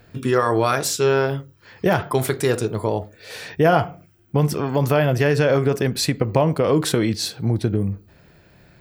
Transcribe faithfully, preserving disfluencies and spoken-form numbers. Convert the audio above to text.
P R-wise uh, ja. conflicteert het nogal. Ja, want, want Wijnand, jij zei ook dat in principe banken ook zoiets moeten doen.